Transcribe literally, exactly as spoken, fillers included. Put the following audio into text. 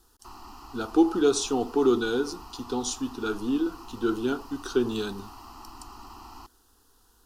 La population polonaise quitte ensuite la ville qui devient ukrainienne.